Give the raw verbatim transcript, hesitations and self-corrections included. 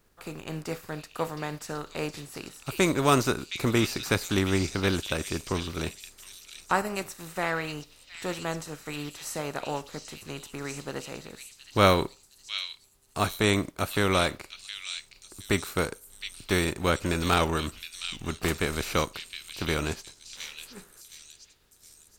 working in different governmental agencies? I think the ones that can be successfully rehabilitated, probably. I think it's very judgmental for you to say that all cryptids need to be rehabilitated. Well, I think I feel like Bigfoot doing working in the mailroom would be a bit of a shock, to be honest.